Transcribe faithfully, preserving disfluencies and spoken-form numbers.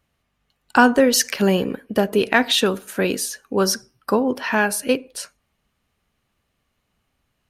Others claim that the actual phrase was "Gold has it".